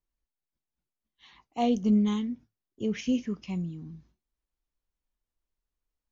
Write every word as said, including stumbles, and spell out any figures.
Ay d-nnan iwet-it ukamyun.